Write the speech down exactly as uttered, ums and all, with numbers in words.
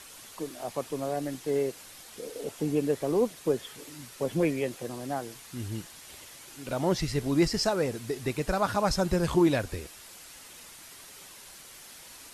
afortunadamente estoy bien de salud, pues, pues muy bien, fenomenal. Uh-huh. Ramón, si se pudiese saber, ¿de, de qué trabajabas antes de jubilarte?